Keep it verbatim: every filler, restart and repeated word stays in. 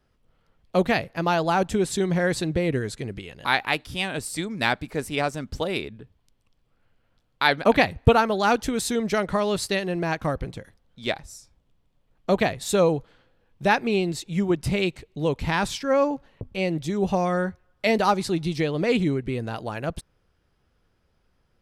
Okay, am I allowed to assume Harrison Bader is going to be in it? I, I can't assume that because he hasn't played. I'm, okay, but I'm allowed to assume Giancarlo Stanton and Matt Carpenter. Yes. Okay, so that means you would take Locastro and Duhar, and obviously D J LeMahieu would be in that lineup.